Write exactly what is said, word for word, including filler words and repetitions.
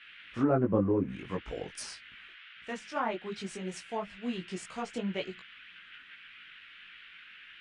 Vladimir reports. The strike, which is in its fourth week, is costing the